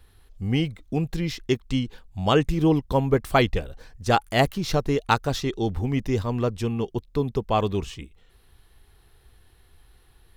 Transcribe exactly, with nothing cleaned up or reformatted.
MiG ঊনত্রিশ একটি multi role combat fighter, যা একই সাথে আকাশে ও ভূমিতে হামলার জন্য অত্যন্ত পারদর্শী